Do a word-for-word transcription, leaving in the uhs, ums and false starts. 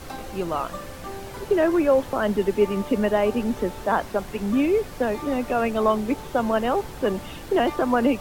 your life. You know, we all find it a bit intimidating to start something new. So, you know, going along with someone else and, you know, someone who